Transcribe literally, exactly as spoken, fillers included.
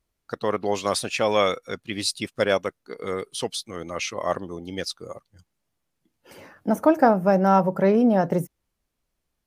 которая должна сначала привести в порядок собственную нашу армию, немецкую армию. Насколько война в Украине